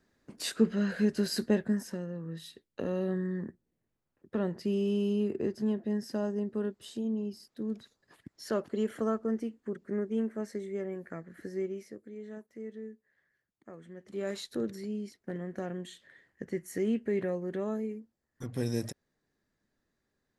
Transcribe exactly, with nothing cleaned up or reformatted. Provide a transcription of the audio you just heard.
Desculpa, eu estou super cansada hoje. Ahm, pronto, e eu tinha pensado em pôr a piscina e isso tudo. Só queria falar contigo porque no dia em que vocês vierem cá para fazer isso, eu queria já ter eh, pá, os materiais todos e isso, para não estarmos a ter de sair para ir ao Leroy. A perder tempo.